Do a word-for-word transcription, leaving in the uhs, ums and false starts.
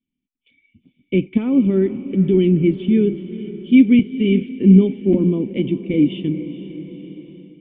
A cowherd, during his youth he received no formal education.